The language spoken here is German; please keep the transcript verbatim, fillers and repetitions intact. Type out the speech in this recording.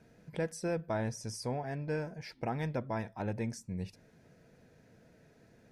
Plätze bei Saisonende sprangen dabei allerdings nicht.